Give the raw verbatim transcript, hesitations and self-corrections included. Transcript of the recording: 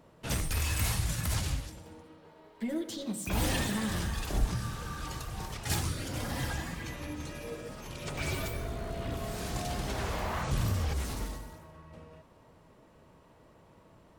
Blue team has slain the dragon.